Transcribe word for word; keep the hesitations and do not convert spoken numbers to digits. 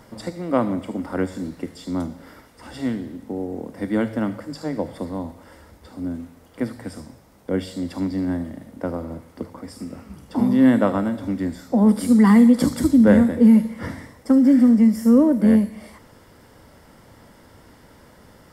책임감은 조금 다를 수는 있겠지만 사실 뭐 데뷔할 때랑 큰 차이가 없어서 저는 계속해서 열심히 정진해 나가도록 하겠습니다. 정진해 어. 나가는 정진수. 어, 지금 라임이 척척인데요. 네, 네. 예. 정진, 정진수. 네. 네.